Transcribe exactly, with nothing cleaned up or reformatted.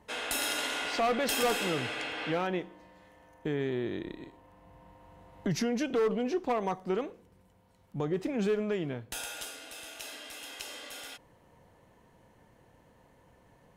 serbest bırakmıyorum. Yani e, üçüncü, dördüncü parmaklarım bagetin üzerinde yine.